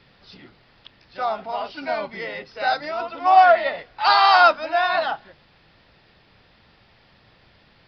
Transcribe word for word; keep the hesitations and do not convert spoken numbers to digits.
Jean-Paul Shinobi ate Samuel Tamori ate. Ah, banana!